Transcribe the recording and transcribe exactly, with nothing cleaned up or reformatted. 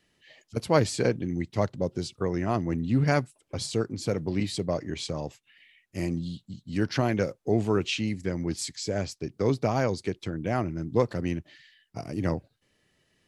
That's why I said, and we talked about this early on, when you have a certain set of beliefs about yourself and you're trying to overachieve them with success, that those dials get turned down. And then look, I mean, uh, you know,